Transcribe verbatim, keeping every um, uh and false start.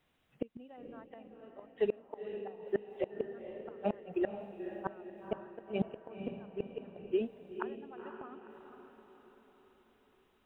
പിന്നീടായിരുന്നു ആ ടൈമിൽ Australian Covid സമയമാണെങ്കിലും എനിക്ക് കോഴ്സ് കംപ്ലീറ്റ് ചെയ്യാൻ പറ്റി. അതെല്ലാം വളരെ